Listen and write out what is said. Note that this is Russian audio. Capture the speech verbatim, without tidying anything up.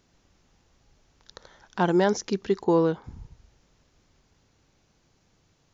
армянские приколы